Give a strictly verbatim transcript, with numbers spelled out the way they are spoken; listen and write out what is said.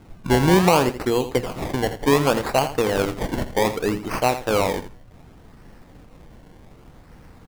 The new molecule consisting of three monosaccharides was a disaccharide.